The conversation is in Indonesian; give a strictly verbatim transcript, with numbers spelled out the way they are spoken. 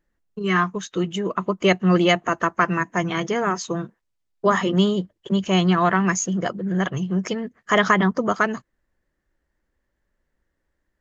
Iya, aku setuju. Aku tiap ngelihat tatapan matanya aja langsung, wah ini ini kayaknya orang masih nggak bener nih. Mungkin kadang-kadang tuh bahkan